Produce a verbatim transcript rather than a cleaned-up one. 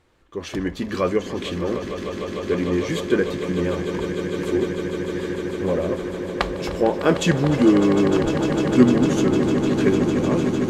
Quand je fais mes petites gravures tranquillement, d'allumer juste la petite lumière qu'il faut. Voilà. Je prends un petit bout de, de mousse qui traîne au virage.